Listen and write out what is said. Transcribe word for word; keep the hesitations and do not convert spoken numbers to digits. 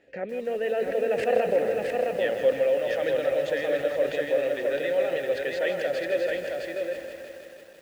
Camino del Alto de la Farrapona. Y en Fórmula uno Hamilton ha conseguido el mejor tiempo en los libres de Imola, mientras que Sainz ha sido, Sainz ha sido de...